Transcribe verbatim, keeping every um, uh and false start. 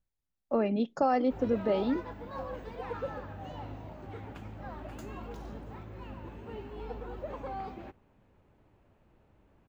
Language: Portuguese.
Oi, Nicole, tudo bem?